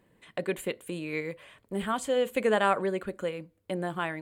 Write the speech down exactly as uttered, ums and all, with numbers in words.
a good fit for you, and how to figure that out really quickly in the hiring